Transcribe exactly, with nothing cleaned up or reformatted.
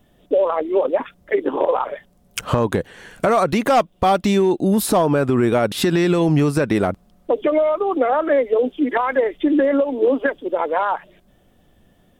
ပေါ်လာရောဗျာအဲ့တော့ပါပဲဟုတ်ကဲ့အဲ့တော့အဓိကပါတီကိုဦးဆောင်မဲ့သူတွေကရှစ်လေးလုံးမျိုးဆက်တွေလားကျွန်တော်တို့နားလေယုံကြည်ထားတဲ့ရှစ်လေးလုံးမျိုးဆက်ဆိုတာက